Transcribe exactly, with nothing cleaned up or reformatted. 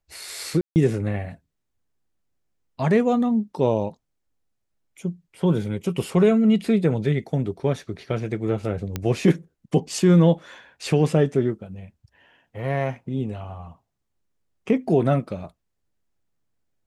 す、いいですね。あれはなんか、ちょ、そうですね。ちょっとそれについてもぜひ今度詳しく聞かせてください。その募集、募集の詳細というかね。ええいいなぁ。結構なんか、